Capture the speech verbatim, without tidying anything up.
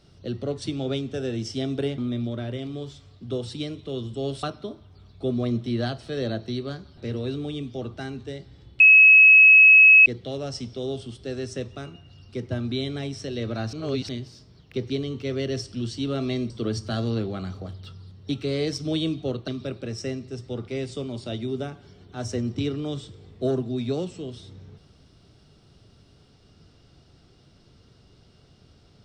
El próximo veinte de diciembre conmemoraremos doscientos dos como entidad federativa, pero es muy importante que todas y todos ustedes sepan que también hay celebraciones que tienen que ver exclusivamente con nuestro estado de Guanajuato y que es muy importante presentes porque eso nos ayuda a sentirnos orgullosos